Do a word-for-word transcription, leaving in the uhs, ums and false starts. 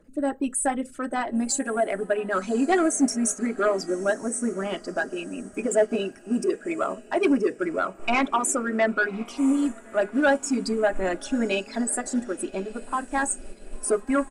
for that, be excited for that, and make sure to let everybody know, hey, you got to listen to these three girls relentlessly rant about gaming, because I think we do it pretty well. I think we do it pretty well. And also remember, you can leave, like, we like to do like a Q and A kind of section towards the end of the podcast, so feel